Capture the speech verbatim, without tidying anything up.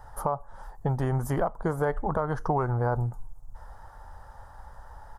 indem sie abgesägt oder gestohlen werden.